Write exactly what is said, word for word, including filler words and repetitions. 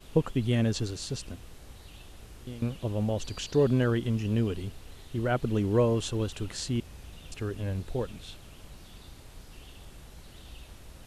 Hooke began as his assistant. Being of a most extraordinary ingenuity, he rapidly rose so as to exceed his master in importance.